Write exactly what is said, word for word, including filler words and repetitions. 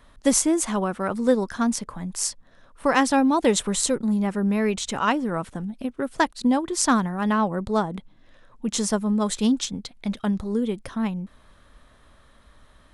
This is, however, of little consequence, for as our mothers were certainly never married to either of them, it reflects no dishonor on our blood, which is of a most ancient and unpolluted kind.